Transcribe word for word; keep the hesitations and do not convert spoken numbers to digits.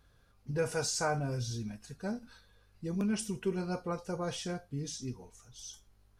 De façana simètrica i amb una estructura de planta baixa, pis i golfes.